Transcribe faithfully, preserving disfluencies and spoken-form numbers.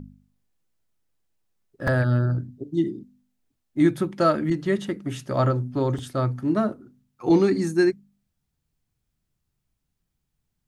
Ee, bir YouTube'da video çekmişti aralıklı oruçlu hakkında. Onu izledik.